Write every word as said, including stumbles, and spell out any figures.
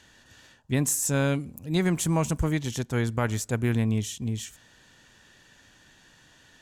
Więc nie wiem, czy można powiedzieć, że to jest bardziej stabilne niż, niż